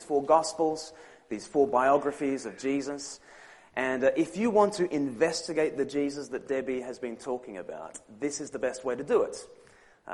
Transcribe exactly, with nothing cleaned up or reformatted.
four Gospels, these four biographies of Jesus. And uh, if you want to investigate the Jesus that Debbie has been talking about, this is the best way to do it.